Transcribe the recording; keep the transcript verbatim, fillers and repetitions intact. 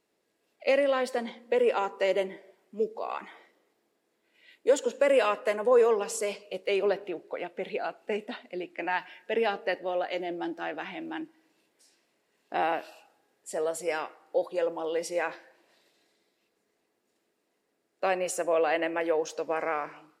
erilaisten periaatteiden mukaan. Joskus periaatteena voi olla se, että ei ole tiukkoja periaatteita, eli nämä periaatteet voi olla enemmän tai vähemmän ää, sellaisia ohjelmallisia, tai niissä voi olla enemmän joustovaraa.